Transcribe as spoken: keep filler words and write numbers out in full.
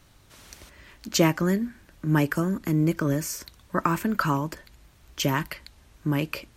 Jacqueline, Michael, and Nicholas were often called Jack, Mike,